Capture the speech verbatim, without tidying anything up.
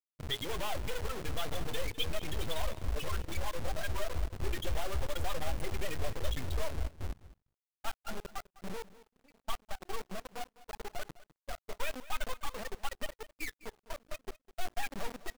If you or buy, get approved and buy one today. There's nothing to do with an auto. As long as we auto for that forever. You can jump by with the auto and take advantage of the shooting strong.